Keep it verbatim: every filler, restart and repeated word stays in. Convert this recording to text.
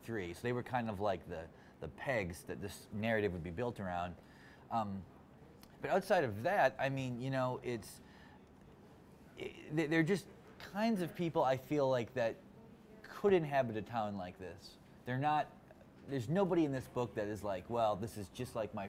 three. So they were kind of like the, the pegs that this narrative would be built around. Um, but outside of that, I mean, you know, it's, it, they're just kinds of people I feel like that could inhabit a town like this. They're not, there's nobody in this book that is like, well, this is just like my